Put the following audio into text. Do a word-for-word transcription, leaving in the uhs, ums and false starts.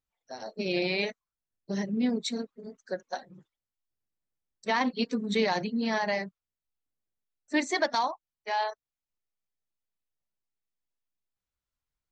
है घर में उछल कूद करता है। यार ये तो मुझे याद ही नहीं आ रहा है। फिर से बताओ क्या।